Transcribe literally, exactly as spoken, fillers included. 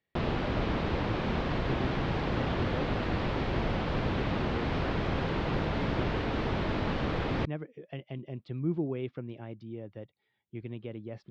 Never and, and and to move away from the idea that you're going to get a yes